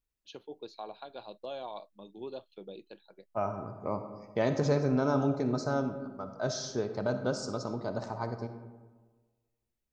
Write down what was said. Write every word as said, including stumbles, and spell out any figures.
مش هفوكس على حاجة هتضيع مجهودك في بقية الحاجات. فاهمك اه. يعني انت شايف ان انا ممكن مثلا ما ابقاش كبات بس، مثلا ممكن ادخل حاجه تانية.